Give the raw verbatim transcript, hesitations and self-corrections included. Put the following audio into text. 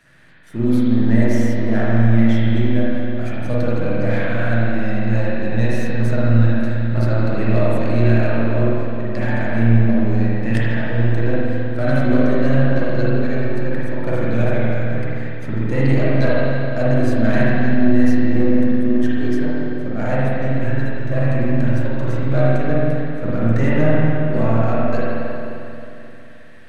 فلوس من الناس يعني شريرة عشان خاطر ترجعها ل- ل- للناس مثلا مثلا طيبة أو فقيرة أو أو اتضحك عليهم أو اتاخد عليهم كده. فأنا في الوقت ده هبدأ زي ما حضرتك قلت لك أفكر في الدوافع بتاعتك، فبالتالي أبدأ أدرس معاك مين الناس اللي هي ممكن تكون مش كويسة، فبقى عارف مين الهدف بتاعك اللي أنت هتفكر فيه بعد كده، فبقى متابع وأبدأ